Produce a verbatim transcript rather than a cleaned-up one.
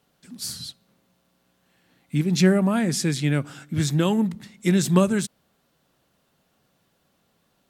Even Jeremiah says, you know, he was known in his mother's